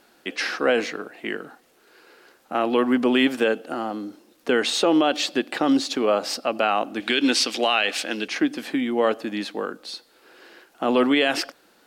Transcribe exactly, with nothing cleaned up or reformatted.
a treasure here. Uh, Lord, we believe that um, there's so much that comes to us about the goodness of life and the truth of who you are through these words. Uh, Lord, we ask